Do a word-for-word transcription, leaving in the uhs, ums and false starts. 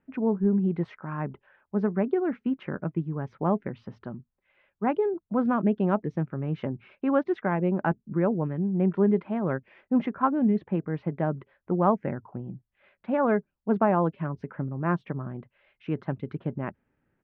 individual whom he described was a regular feature of the U S welfare system. Reagan was not making up this information. He was describing a real woman named Linda Taylor, whom Chicago newspapers had dubbed the Welfare Queen. Taylor was by all accounts a criminal mastermind. She attempted to kidnap